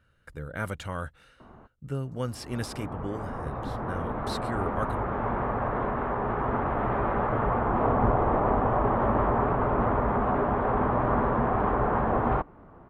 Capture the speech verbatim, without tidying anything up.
their avatar, the once inescapable and now obscure archetype.